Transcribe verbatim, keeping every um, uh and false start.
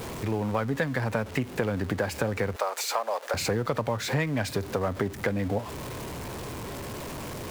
Vai mitenköhän tämä tittelöinti pitäisi tällä kertaa sanoa tässä? Joka tapauksessa hengästyttävän pitkä niin kuin